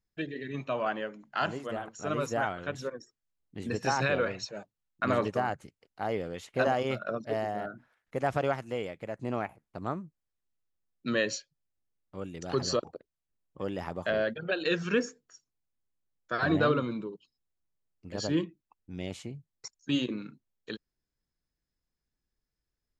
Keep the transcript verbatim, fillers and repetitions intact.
في جاجارين طبعا يا ابني، ماليش عارفه انا، دعوه، بس انا ماليش بس ما دعوه يا خدتش باشا. بالي. مش بتاعتي يا الاستسهال باشا. وحش فعلا. انا مش غلطان. بتاعتي. ايوه يا باشا، كده انا ايه؟ غلطتي آه فعلا. كده فرق واحد ليا، كده اتنين واحد، تمام. ماشي. قول لي بقى يا خد حبيب اخوك. سؤال. قول لي يا حبيب اخوك. آه جبل ايفرست في انهي دولة تمام. من دول؟ جبل. ماشي. ماشي. الصين،